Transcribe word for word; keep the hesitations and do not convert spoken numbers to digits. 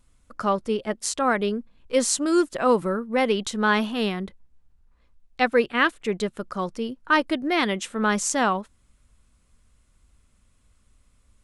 difficulty at starting is smoothed over, ready to my hand. Every after difficulty I could manage for myself.